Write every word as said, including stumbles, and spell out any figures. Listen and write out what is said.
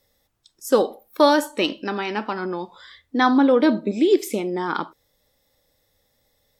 so first thing நம்ம என்ன பண்ணணும், நம்மளோட பிலீஃப்ஸ் என்ன